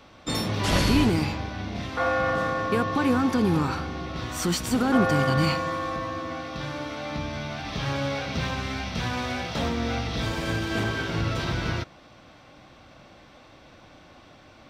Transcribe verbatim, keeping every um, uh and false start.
いいね。やっぱりあんたには素質があるみたいだね。